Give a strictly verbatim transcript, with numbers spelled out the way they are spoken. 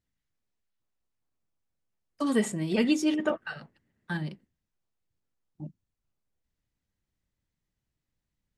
そうですね。ヤギ汁とか。はい。